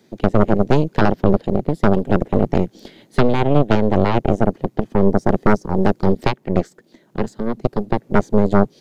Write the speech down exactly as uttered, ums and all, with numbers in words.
कैसे दिखाई देते हैं, कलरफुल दिखाई देते हैं, सेवन कलर दिखाई देते हैं। Similarly when the light is reflected from the surface of the compact disc, और साथ ही कॉम्पैक्ट डिस्क में जो